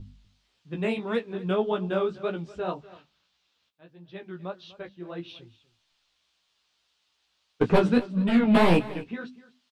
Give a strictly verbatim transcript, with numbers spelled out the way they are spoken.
The name written that no one knows but himself has engendered much speculation. Because this new name appears